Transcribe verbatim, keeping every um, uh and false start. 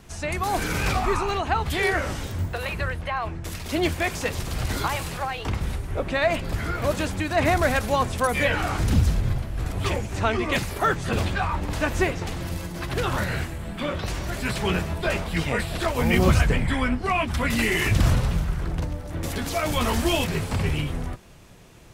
Sable, use a little help here! The laser is down. Can you fix it? I am trying. Okay, we'll just do the hammerhead waltz for a bit. Okay, time to get personal. That's it. I just want to thank you okay, for showing me what I've been doing wrong for years. If I want to rule this city,